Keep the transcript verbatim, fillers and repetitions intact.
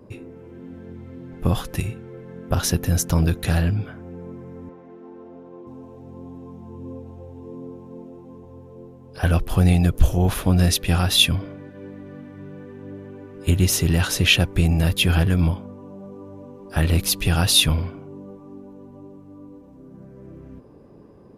porté par cet instant de calme. Alors prenez une profonde inspiration et laissez l'air s'échapper naturellement à l'expiration.